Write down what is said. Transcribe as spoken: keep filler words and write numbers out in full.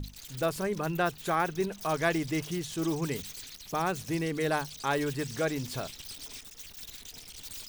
दसैँभन्दा चार दिन अगाडिदेखि सुरु हुने पाँच दिने मेला आयोजित गरिन्छ।